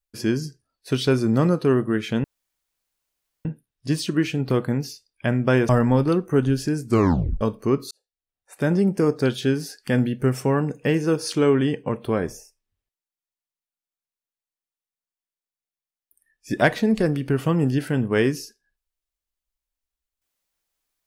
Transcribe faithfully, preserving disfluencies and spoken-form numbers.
such as the non-autoregression, distribution tokens, and bias. Our model produces the outputs. Standing toe touches can be performed either slowly or twice. The action can be performed in different ways,